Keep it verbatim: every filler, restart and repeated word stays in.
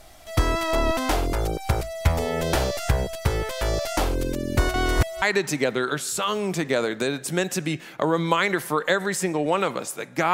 together or sung together, that it's meant to be a reminder for every single one of us that God